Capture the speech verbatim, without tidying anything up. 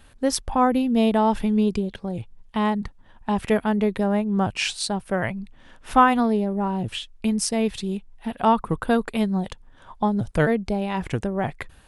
This party made off immediately, and, after undergoing much suffering, finally arrived in safety at Ocracoke Inlet on the third day after the wreck.